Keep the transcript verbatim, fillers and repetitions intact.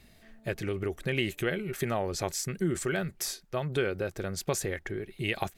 Etterlot Bruckner likevel finalesatsen ufullendt da han døde etter en spasertur i atten